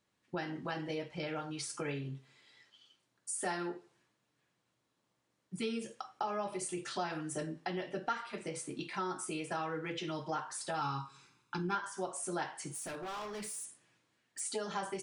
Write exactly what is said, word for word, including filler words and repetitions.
when, when they appear on your screen. So these are obviously clones, and, and at the back of this that you can't see is our original black star, and that's what's selected. So while this still has this